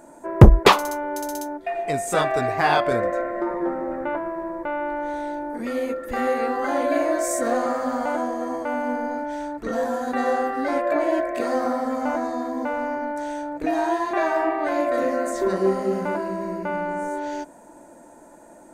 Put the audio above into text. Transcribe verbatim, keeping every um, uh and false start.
And something happened. Reaping what you sow, blood of liquid gold, blood on Wickham's face.